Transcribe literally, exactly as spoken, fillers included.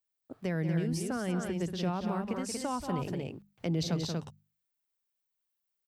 There are, there new, are new signs that the job market is softening. softening. Initial, Initial